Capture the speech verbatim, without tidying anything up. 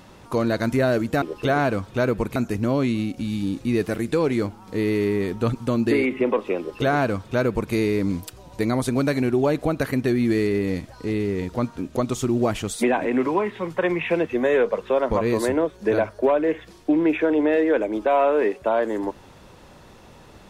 con la cantidad de habitantes, claro, claro, porque antes, ¿no? Y, y, y de territorio, eh, do, donde... Sí, cien por ciento. Claro, claro, porque tengamos en cuenta que en Uruguay, ¿cuánta gente vive? Eh, ¿cuánto, ¿Cuántos uruguayos? Mira, en Uruguay son tres millones y medio de personas, por más eso, o menos, de claro. las cuales un millón y medio, la mitad, está en el